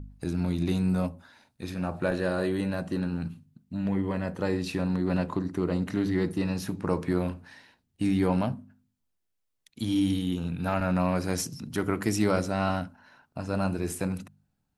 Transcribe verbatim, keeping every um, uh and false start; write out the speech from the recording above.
es muy lindo, es una playa divina, tienen muy buena tradición, muy buena cultura, inclusive tienen su propio idioma. Y no, no, no, o sea, es- yo creo que si vas a, a San Andrés, ten-